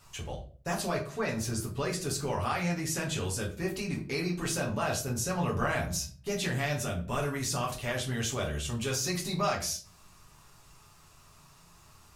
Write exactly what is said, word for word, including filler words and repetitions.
That's why Quince is the place to score high-end essentials at fifty to eighty percent less than similar brands. Get your hands on buttery soft cashmere sweaters from just sixty bucks.